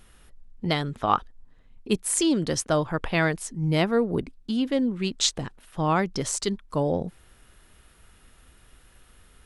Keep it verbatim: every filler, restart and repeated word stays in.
Nan thought. It seemed as though her parents never would even reach that far distant goal.